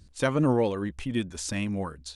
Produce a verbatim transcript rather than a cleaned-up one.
Savonarola repeated the same words.